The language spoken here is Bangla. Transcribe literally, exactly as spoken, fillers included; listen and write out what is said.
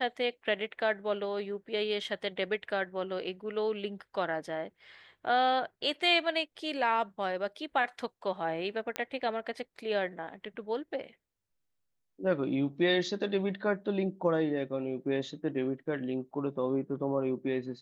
সাথে ক্রেডিট কার্ড বলো, ইউপিআই এর সাথে ডেবিট কার্ড বলো, এগুলোও লিংক করা যায়। আহ, এতে মানে কি লাভ হয় বা কি পার্থক্য হয়, এই ব্যাপারটা ঠিক আমার কাছে ক্লিয়ার না, একটু একটু বলবে? দেখো, ইউপিআই এর সাথে ডেবিট কার্ড তো লিংক করাই যায়, কারণ ইউপিআই এর সাথে ডেবিট কার্ড লিংক করে তবেই তো তোমার ইউপিআই